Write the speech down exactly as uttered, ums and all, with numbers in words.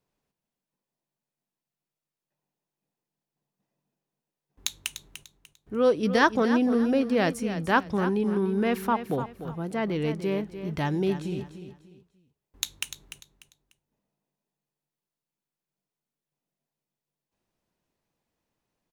Ro ìdá kan nínú méjì àti ìdá kan nínú mẹ́fà pọ̀, àbájáde rẹ̀ jẹ́ ìdá méjì.